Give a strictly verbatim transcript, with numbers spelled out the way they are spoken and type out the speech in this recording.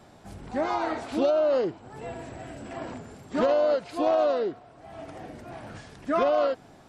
George Floyd! George Floyd! George